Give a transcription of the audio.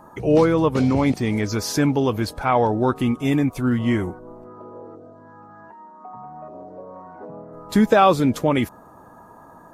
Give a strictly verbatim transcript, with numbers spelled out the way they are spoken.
The oil of anointing is a symbol of His power working in and through you. two thousand twenty